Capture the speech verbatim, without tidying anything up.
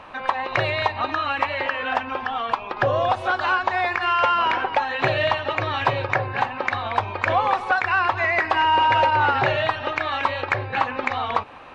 हमारे रहनुमाओं को सदा देना, पहले हमारे रहनुमाओं को सदा देना, हमारे रहनुमाओं